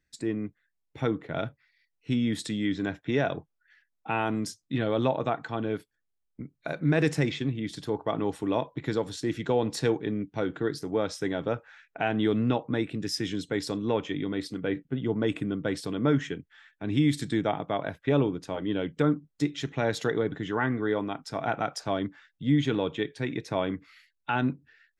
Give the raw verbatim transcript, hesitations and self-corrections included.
in poker, he used to use an F P L. And, you know, a lot of that kind of meditation, he used to talk about an awful lot, because obviously if you go on tilt in poker, it's the worst thing ever. And you're not making decisions based on logic. You're making them based, but you're making them based on emotion. And he used to do that about F P L all the time. You know, don't ditch a player straight away because you're angry on that t- at that time. Use your logic, take your time. And